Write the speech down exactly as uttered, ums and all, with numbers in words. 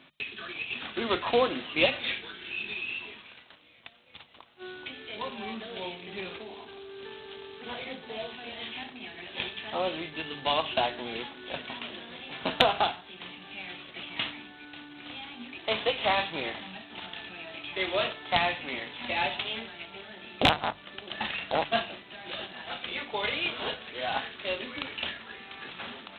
We recording, bitch. What moves will we do? Oh, we did the boss hack move. Hey, say Cashmere. Say what? Cashmere. Cashmere? Are you recording? Yeah.